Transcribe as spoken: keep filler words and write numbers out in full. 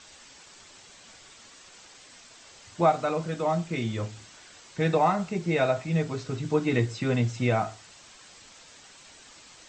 Guarda, lo credo anche io. Credo anche che alla fine questo tipo di elezione sia